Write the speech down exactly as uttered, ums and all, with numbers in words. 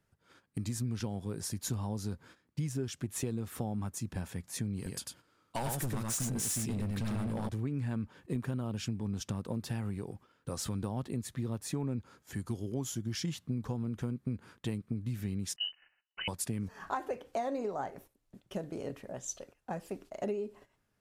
In diesem Genre ist sie zu Hause. Diese spezielle Form hat sie perfektioniert. Aufgewachsen ist sie in dem kleinen Ort Wingham im kanadischen Bundesstaat Ontario. Dass von dort Inspirationen für große Geschichten kommen könnten, denken die wenigsten. Trotzdem, I think any life can be interesting. I think any